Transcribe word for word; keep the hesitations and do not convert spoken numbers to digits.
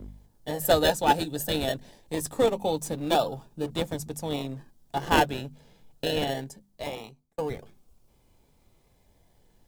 And so that's why he was saying it's critical to know the difference between a hobby and a career.